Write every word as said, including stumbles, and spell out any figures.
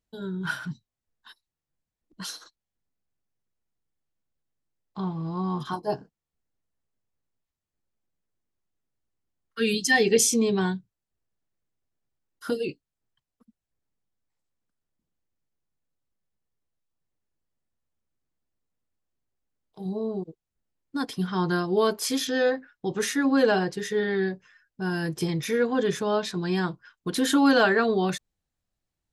嗯，哦，好的。和瑜伽一个系列吗？和瑜哦，那挺好的。我其实我不是为了就是呃减脂或者说什么样，我就是为了让我